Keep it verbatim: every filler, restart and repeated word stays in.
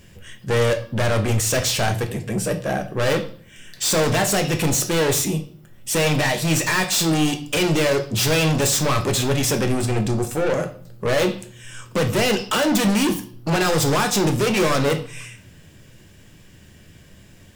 that that are being sex trafficked and things like that, right? So that's like the conspiracy, saying that he's actually in there draining the swamp, which is what he said that he was going to do before, right? But then underneath, when I was watching the video on it,